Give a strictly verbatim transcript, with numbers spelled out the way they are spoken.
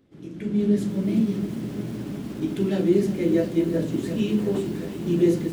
Y tú vives con ella. Y tú la ves que ella atiende a sus hijos y ves que